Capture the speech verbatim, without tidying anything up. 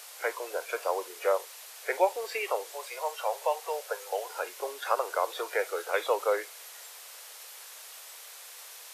批工人出走嘅現象。蘋果公司同富士康廠方都並冇提供產能減少嘅具體數據。